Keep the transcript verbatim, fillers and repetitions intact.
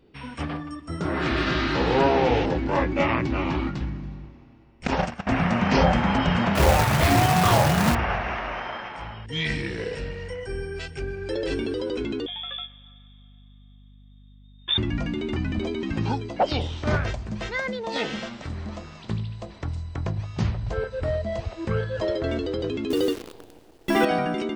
Oh, banana. Yeah.